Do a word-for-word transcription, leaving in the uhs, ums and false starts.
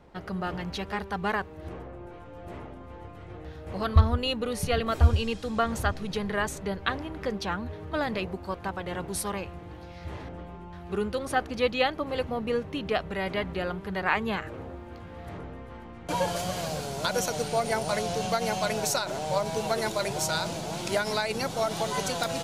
Kembangan, Jakarta Barat. Pohon mahoni berusia lima tahun ini tumbang saat hujan deras dan angin kencang melanda ibu kota pada Rabu sore. Beruntung saat kejadian pemilik mobil tidak berada di dalam kendaraannya. Ada satu pohon yang paling tumbang yang paling besar, pohon tumbang yang paling besar. Yang lainnya pohon-pohon kecil tapi